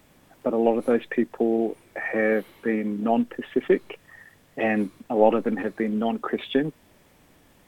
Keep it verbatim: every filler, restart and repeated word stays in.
but a lot of those people have been non-Pacific, and a lot of them have been non-Christian.